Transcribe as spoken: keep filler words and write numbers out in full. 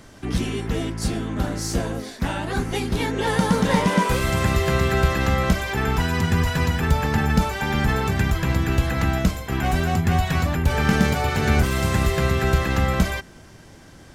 Keep it to myself. I don't think you know that.